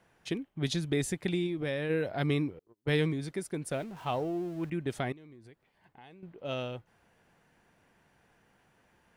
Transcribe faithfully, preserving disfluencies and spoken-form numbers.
which is basically where, I mean, where your music is concerned. How would you define your music? And uh,